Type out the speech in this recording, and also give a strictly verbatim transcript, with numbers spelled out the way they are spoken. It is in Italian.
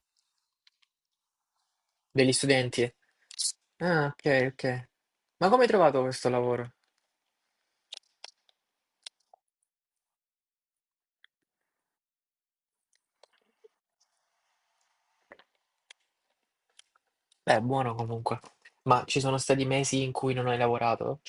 Degli studenti? Ah, ok, ok. Ma come hai trovato questo lavoro? Beh, buono comunque. Ma ci sono stati mesi in cui non hai lavorato?